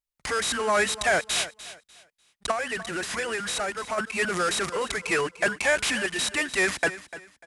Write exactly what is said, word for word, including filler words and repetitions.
Personalized touch. Dive into the thrilling cyberpunk universe of Overkill and capture the distinctive and